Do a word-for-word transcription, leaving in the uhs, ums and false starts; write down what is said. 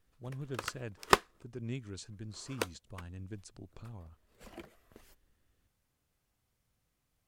one would have said that the negress had been seized by an invincible power.